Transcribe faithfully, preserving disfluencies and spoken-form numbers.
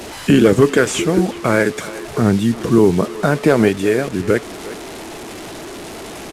Il a vocation à être un diplôme intermédiaire du bac.